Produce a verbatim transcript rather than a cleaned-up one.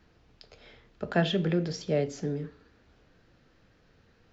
покажи блюда с яйцами